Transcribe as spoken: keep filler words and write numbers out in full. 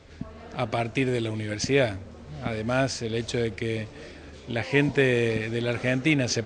a partir de la universidad. Además, el hecho de que la gente de la Argentina se